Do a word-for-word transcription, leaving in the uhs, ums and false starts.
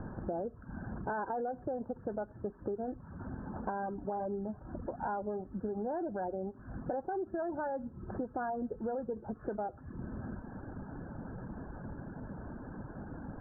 Okay? Uh, I love showing picture books to students um, when uh, we're doing narrative writing, but I find it's really hard to find really good picture books